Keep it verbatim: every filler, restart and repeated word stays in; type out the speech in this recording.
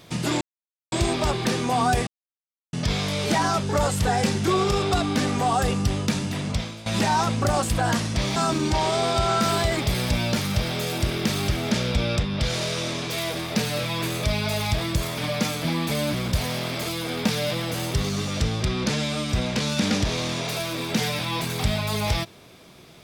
по прямой. Я просто иду по прямой. Я просто домой.